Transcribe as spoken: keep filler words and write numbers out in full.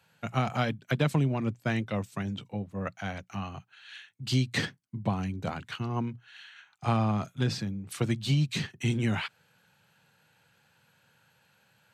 I, I definitely want to thank our friends over at uh, geek buying dot com. Uh, listen, for the geek in your